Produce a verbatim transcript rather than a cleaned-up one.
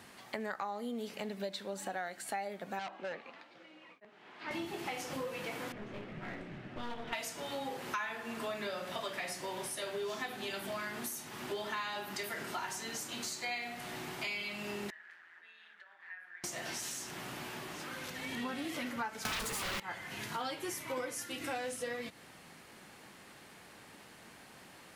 and they're all unique individuals that are excited about learning. How do you think high school will be different from Sacred Heart? Well, high school, I'm going to a public high school, so we won't have uniforms. We'll have different classes each day, and we don't have recess. What do you think about the sports at Sacred Heart? I like the sports because they're